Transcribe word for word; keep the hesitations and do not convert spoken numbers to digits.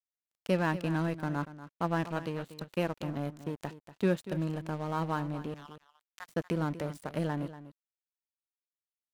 keväänkin aikana Avainradiossa kertoneet siitä työstä, millä tavalla avainmedia on tässä tilanteessa elänyt.